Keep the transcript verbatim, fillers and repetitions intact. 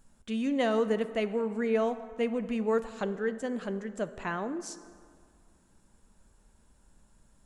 Do you know that if they were real, they would be worth hundreds and hundreds of pounds?